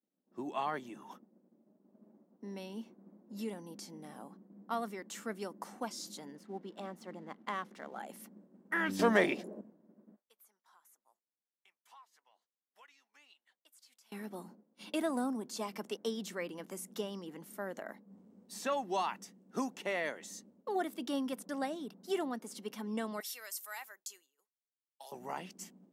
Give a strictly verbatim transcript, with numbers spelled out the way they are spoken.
Who are you? Me? You don't need to know. All of your trivial questions will be answered in the afterlife. Answer me! It's impossible. Impossible? What do you mean? It's too terrible. It alone would jack up the age rating of this game even further. So what? Who cares? What if the game gets delayed? You don't want this to become No More Heroes forever, do you? All right.